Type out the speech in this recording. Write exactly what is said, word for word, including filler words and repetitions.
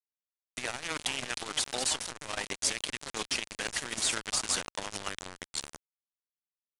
The I O D networks also provide executive coaching, mentoring services, and online learning.